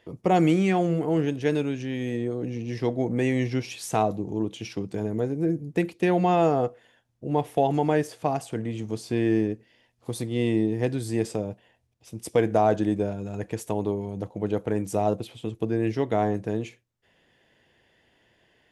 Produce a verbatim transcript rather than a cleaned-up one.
Pra mim é um, é um gênero de, de de jogo meio injustiçado, o loot shooter, né? Mas ele tem que ter uma, uma forma mais fácil ali de você conseguir reduzir essa, essa disparidade ali da, da da questão do, da curva de aprendizado para as pessoas poderem jogar, entende?